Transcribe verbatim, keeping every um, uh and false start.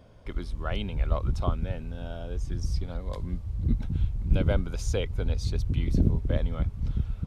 It was raining a lot of the time then. Uh, this is, you know, what, November the sixth, and it's just beautiful. But anyway,